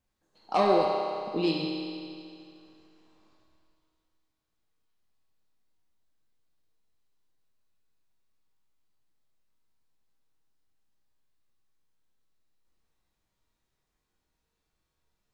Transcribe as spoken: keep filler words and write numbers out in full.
اه، قوليلي.